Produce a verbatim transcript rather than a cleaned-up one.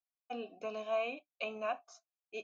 Del Rey, Einat et